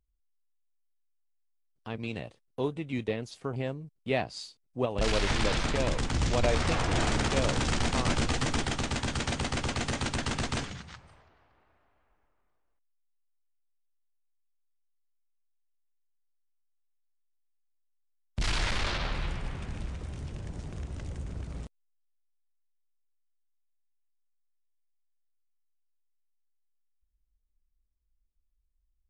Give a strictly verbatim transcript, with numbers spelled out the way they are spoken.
I mean it. Oh, did you dance for him? Yes. Well, uh, what is let's go? What I think we should go. Fine.